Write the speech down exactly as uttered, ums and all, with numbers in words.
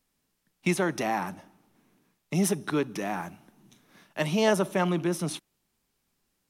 He's our dad. And he's a good dad. And he has a family business.